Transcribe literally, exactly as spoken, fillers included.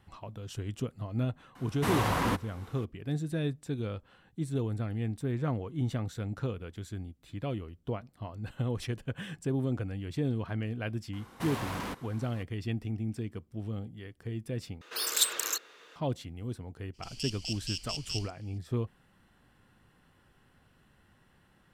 好的水准哦。那我觉得这个角度非常特别，但是在这个一枝的文章里面，最让我印象深刻的就是你提到有一段哦，那我觉得这部分可能有些人如果还没来得及阅读文章，也可以先听听这个部分，也可以再请好奇你为什么可以把这个故事找出来。你说